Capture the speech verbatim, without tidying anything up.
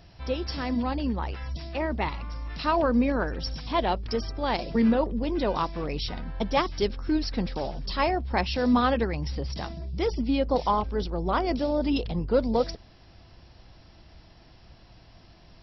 daytime running lights, airbags, power mirrors, head-up display, remote window operation, adaptive cruise control, tire pressure monitoring system. This vehicle offers reliability and good looks